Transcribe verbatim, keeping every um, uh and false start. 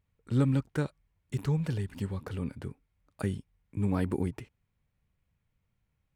ꯂꯝꯂꯛꯇ ꯏꯇꯣꯝꯇ ꯂꯩꯕꯒꯤ ꯋꯥꯈꯜꯂꯣꯟ ꯑꯗꯨ ꯑꯩ ꯅꯨꯡꯉꯥꯏꯕ ꯑꯣꯏꯗꯦ꯫